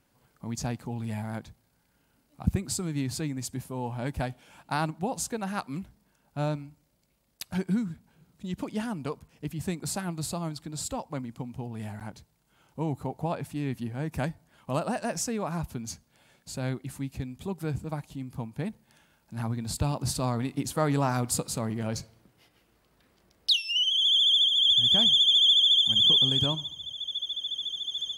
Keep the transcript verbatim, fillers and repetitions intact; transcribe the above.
when we take all the air out. I think some of you have seen this before, okay. And what's going to happen, um, who, who, can you put your hand up if you think the sound of the siren's going to stop when we pump all the air out? Oh, quite a few of you, okay. Well, let, let, let's see what happens. So if we can plug the, the vacuum pump in, and now we're going to start the siren. It, it's very loud, so, sorry guys. Okay, I'm going to put the lid on.